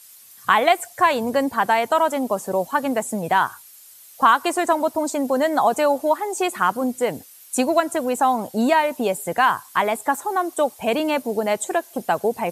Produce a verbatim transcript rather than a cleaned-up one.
알래스카 인근 바다에 떨어진 것으로 확인됐습니다. 과학기술정보통신부는 어제 오후 한 시 사 분쯤 지구관측 위성 이알비에스가 알래스카 서남쪽 베링해 부근에 추락했다고 밝혔습니다.